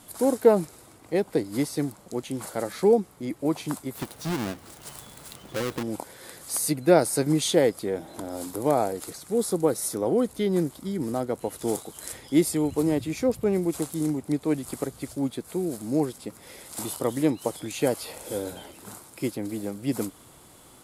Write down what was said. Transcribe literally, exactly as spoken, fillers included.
Шторка — это есмь очень хорошо и очень эффективно. Поэтому всегда совмещайте два этих способа: силовой теннинг и многоповторку. Если вы выполняете еще что-нибудь, какие-нибудь методики практикуете, то можете без проблем подключать к этим видам, видам